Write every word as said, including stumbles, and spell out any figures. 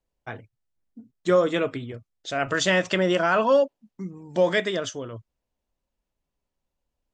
Vale, yo, yo lo pillo. O sea, la próxima vez que me diga algo, boquete y al suelo.